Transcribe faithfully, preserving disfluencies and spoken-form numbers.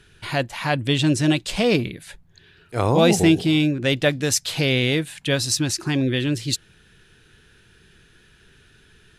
had had visions in a cave. Oh. Well, he's thinking they dug this cave. Joseph Smith's claiming visions. He's